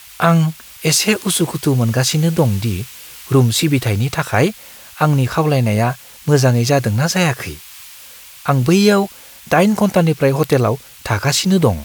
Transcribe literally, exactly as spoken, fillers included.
आं एसे उसुखुथु मोनगासिनो दं दि रुम सिबिथायनि थाखाय आंनि खावलायनाया मोजाङै जादों ना जायाखै। आं बैयाव दाइन घन्टानिफ्राय हटेलाव थागासिनो दं।